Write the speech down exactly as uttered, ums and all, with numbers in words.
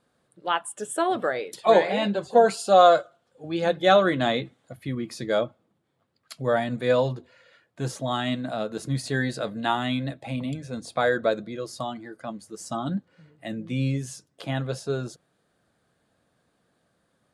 lots to celebrate. Oh, right? And of course, uh, we had gallery night a few weeks ago where I unveiled this line, uh, this new series of nine paintings inspired by the Beatles song, Here Comes the Sun. Mm-hmm. And these canvases